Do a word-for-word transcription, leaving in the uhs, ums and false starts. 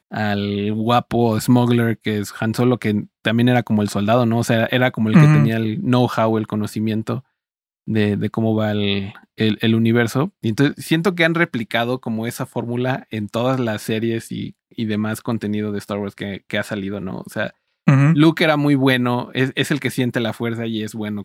al guapo smuggler que es Han Solo, que también era como el soldado, ¿no? O sea, era como el que uh-huh. tenía el know-how, el conocimiento de, de cómo va el, el, el universo. Y entonces siento que han replicado como esa fórmula en todas las series y, y demás contenido de Star Wars que, que ha salido, ¿no? O sea, uh-huh. Luke era muy bueno, es, es el que siente la fuerza y es bueno